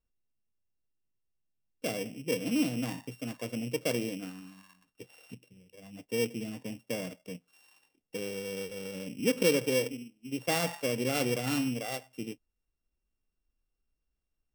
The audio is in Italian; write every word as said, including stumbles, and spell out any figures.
Okay, bene, no, questa è una cosa molto carina che che che a te ti diano conforto. Ehm, io credo che di fatto, al di là di rami, ratti,